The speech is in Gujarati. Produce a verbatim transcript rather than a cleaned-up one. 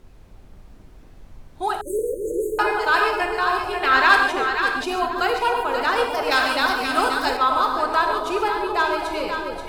હું કાર્યકર્તાઓથી નારાજ છું, જેઓ કંઈ પણ ફળદાયી કર્યા વિના વિરોધ કરવામાં પોતાનું જીવન વિતાવે છે.